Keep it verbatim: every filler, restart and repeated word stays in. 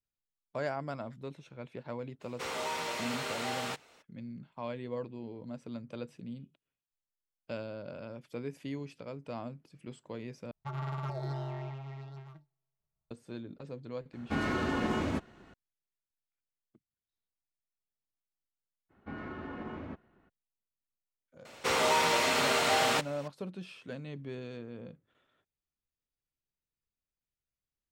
اه يا عم، انا فضلت شغال فيه حوالي ثلاث سنين تقريبا، من حوالي برضو مثلا ثلاث سنين. آه، ابتديت فيه واشتغلت، عملت فلوس كويسة. بس للأسف دلوقتي مش انا ما خسرتش لاني ب...